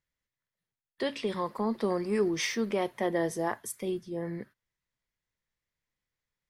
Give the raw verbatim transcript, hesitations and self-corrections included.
Toutes les rencontres ont lieu au Suga Tadasa Stadium.